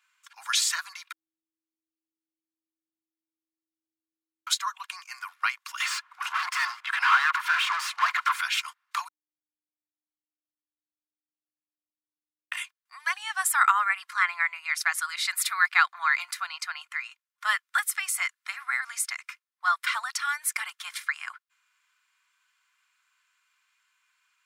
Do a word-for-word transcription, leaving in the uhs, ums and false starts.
Over seventy... So start looking in the right place. With LinkedIn, you can hire professionals like a professional. Post... Many of us are already planning our New Year's resolutions to work out more in twenty twenty-three. But let's face it, they rarely stick. Well, Peloton's got a gift for you.